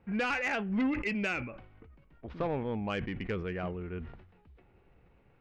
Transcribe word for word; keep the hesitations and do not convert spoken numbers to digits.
not have loot in them. Well, some of them might be because they got looted.